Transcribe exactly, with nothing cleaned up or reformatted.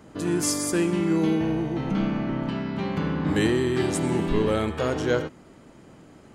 De Senhor, mesmo planta de